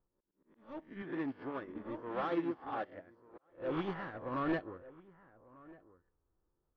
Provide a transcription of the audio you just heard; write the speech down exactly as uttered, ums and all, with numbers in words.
I hope you've been enjoying the variety of podcasts that we have on our network.